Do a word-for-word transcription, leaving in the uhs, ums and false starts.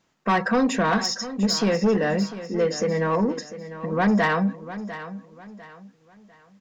By contrast, Monsieur Hulot lives in an old and run-down